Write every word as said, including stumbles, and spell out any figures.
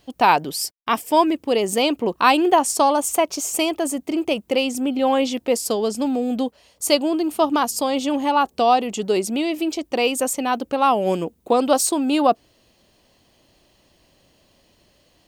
resultados. A fome, por exemplo, ainda assola setecentos e trinta e três milhões de pessoas no mundo, segundo informações de um relatório de dois mil e vinte e três assinado pela ONU, quando assumiu a